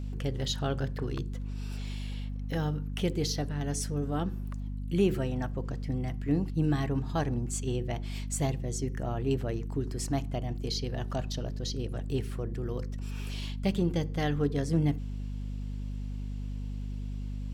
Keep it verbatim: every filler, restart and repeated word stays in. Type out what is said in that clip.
kedves hallgatóit. A kérdésre válaszolva, lévai napokat ünneplünk, immáron harminc éve szervezzük a lévai kultusz megteremtésével kapcsolatos év, évfordulót. Tekintettel, hogy az ünnep